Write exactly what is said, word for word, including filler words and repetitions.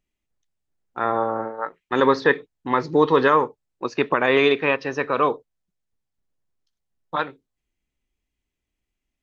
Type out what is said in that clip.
आ, मतलब उस पे मजबूत हो जाओ, उसकी पढ़ाई लिखाई अच्छे से करो। पर